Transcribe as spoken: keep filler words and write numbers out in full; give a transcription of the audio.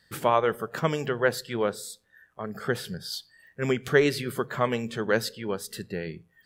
Father, for coming to rescue us on Christmas. And we praise you for coming to rescue us today.